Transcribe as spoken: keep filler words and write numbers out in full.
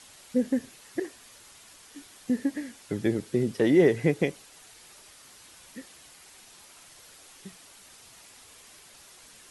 Fifty fifty चाहिए।